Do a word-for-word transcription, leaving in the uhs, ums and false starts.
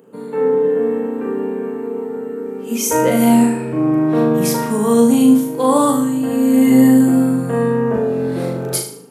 He's there, he's pulling for you.